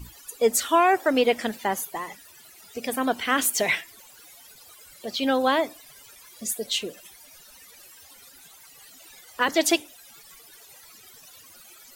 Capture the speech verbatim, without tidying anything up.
It's hard for me to confess that because I'm a pastor. But you know what? It's the truth. After take